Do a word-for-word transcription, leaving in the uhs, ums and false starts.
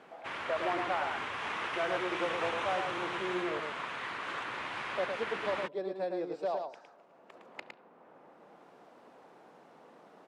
At one time. Now, I never go to both sides of the machine, or it's difficult to get into any of the cells.